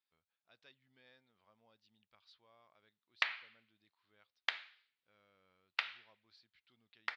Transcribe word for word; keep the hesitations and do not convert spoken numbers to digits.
euh, à taille humaine, vraiment à dix mille par soir, avec aussi pas mal de découvertes. Euh, toujours à bosser plutôt nos qualités